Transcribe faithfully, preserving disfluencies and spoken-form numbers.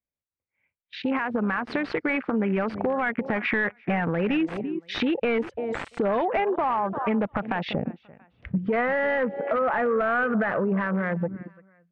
She has a master's degree from the Yale School of Architecture, and ladies, she is so involved in the profession. Yes. Oh, I love that we have her as a